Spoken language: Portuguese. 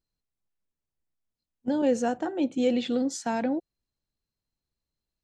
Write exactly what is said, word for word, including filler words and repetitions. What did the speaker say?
Não, exatamente. E eles lançaram